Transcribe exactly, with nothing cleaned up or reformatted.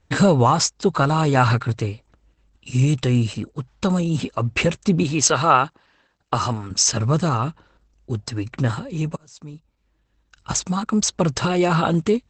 गृहवास्तुकलायाः कृते एतैः उत्तमैः अभ्यर्थिभिः सह अहं सर्वदा उद्विग्नः एव अस्मि। अस्माकं स्पर्धायाः अन्ते